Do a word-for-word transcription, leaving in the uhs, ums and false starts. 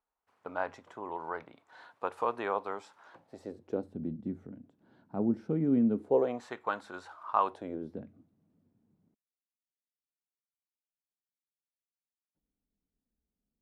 the magic tool already. But for the others, this is just a bit different. I will show you in the following sequences how to use them.